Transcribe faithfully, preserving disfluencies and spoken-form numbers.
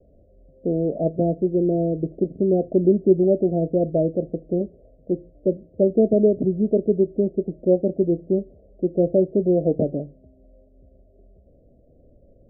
तो आप वहाँ से जो मैं डिस्क्रिप्शन में आपको लिंक दे दूँगा, तो वहाँ से आप बाय कर सकते हैं। तो चलते हैं, पहले आप रिव्यू करके देखते हैं, इससे कुछ ड्रॉ करके देखते हैं कि कैसा इससे वो हो पाता है।